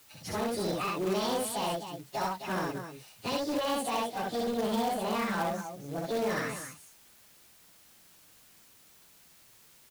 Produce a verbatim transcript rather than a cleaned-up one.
twenty at manscaped dot com. Thank you, Manscaped, for keeping the hairs in our house looking nice.